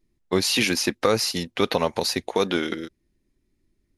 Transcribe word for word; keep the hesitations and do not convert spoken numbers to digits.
Aussi, je sais pas si toi t'en as pensé quoi de,